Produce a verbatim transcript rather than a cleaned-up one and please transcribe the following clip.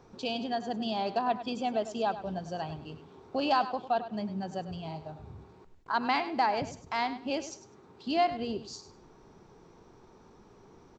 Change नज़र नहीं आएगा, हर चीज़ें वैसी ही आपको नज़र आएंगी, कोई आपको फ़र्क नहीं नज़र नहीं आएगा। A man dies and his here reefs,